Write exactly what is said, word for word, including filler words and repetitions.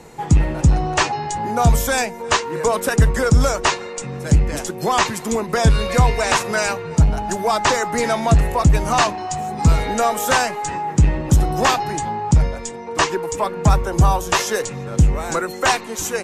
You know what I'm saying? You better take a good look. Mister Grumpy's doing better than your ass now. You out there being a motherfucking hoe. You know what I'm saying? Mister Grumpy, don't give a fuck about them hoes and shit. Matter of fact and shit.